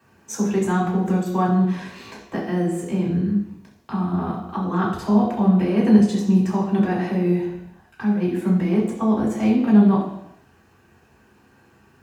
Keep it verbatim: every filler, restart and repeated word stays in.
So for example, there's one that is um, a, a laptop on bed, and it's just me talking about how I write from bed a lot of the time when I'm not